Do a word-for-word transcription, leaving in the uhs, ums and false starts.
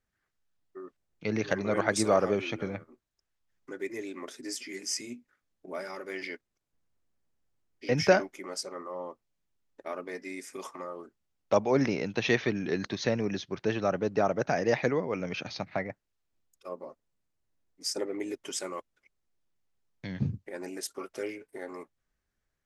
مم. ايه اللي يعني يخليني اروح بميل اجيب بصراحة عربيه بالشكل ده؟ ال- ما بين المرسيدس جي ال سي وأي عربية جيب. جيب انت شيروكي مثلا، اه. العربية دي فخمة أوي. طب قول لي، انت شايف ال- التوسان والسبورتاج العربيات دي عربيات عائليه حلوه ولا مش احسن حاجه؟ طبعا. بس أنا بميل للتوسان أكتر. مم. يعني السبورتاج يعني